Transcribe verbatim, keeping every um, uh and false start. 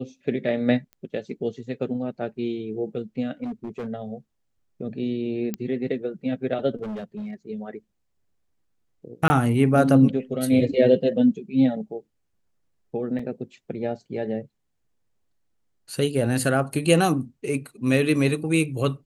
उस free time में कुछ ऐसी कोशिशें करूंगा ताकि वो गलतियां इन फ्यूचर ना हो, क्योंकि धीरे धीरे गलतियां फिर आदत बन जाती हैं ऐसी हमारी। तो हाँ, ये बात उन जो आपने पुरानी सही ऐसी आदतें बन चुकी हैं उनको छोड़ने का कुछ प्रयास किया जाए। सही कह रहे हैं सर आप, क्योंकि है ना, एक मेरे मेरे को भी एक बहुत